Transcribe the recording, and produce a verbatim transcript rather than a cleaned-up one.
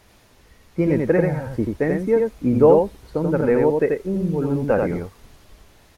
Tiene tres asistencias y dos son de rebote involuntario.